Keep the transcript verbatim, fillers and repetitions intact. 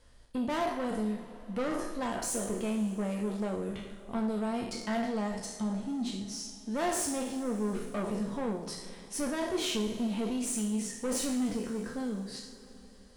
In bad weather, both flaps of the gangway were lowered on the right and left on hinges, thus making a roof over the hold, so that the ship in heavy seas was hermetically closed.